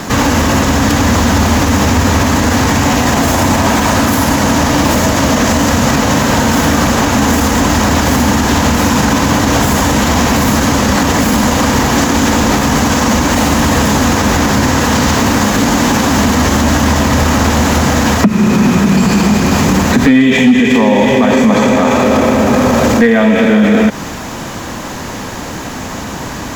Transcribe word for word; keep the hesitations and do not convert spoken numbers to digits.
주님께서 말씀하셨다. 내 양들은